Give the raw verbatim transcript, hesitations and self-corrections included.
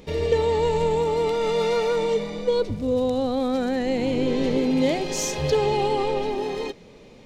Not the boy next door.